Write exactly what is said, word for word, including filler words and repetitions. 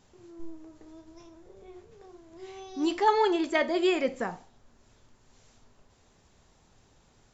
никому нельзя довериться